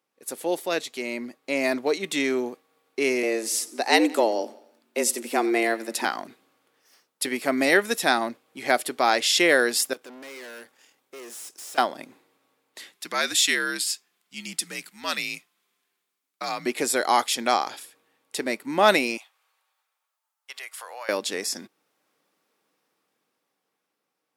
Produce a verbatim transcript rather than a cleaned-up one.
It's a full-fledged game, and what you do is the end goal is to become mayor of the town. To become mayor of the town, you have to buy shares that the mayor is selling. To buy the shares, you need to make money um, because they're auctioned off. To make money, you dig for oil, Jason.